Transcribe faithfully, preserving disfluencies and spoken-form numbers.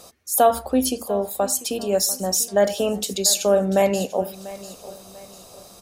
Self-critical fastidiousness led him to destroy many of